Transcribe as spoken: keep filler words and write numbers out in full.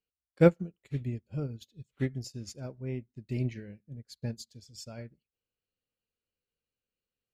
Government could be opposed if grievances outweighed the danger and expense to society.